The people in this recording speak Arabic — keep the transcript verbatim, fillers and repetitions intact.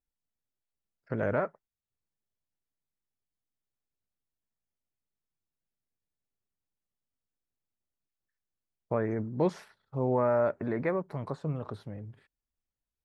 في العراق. طيب بص، هو الإجابة بتنقسم لقسمين.